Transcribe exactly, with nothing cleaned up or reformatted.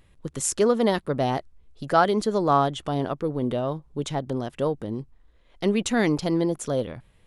With the skill of an acrobat, he got into the lodge by an upper window, which had been left open, and returned ten minutes later.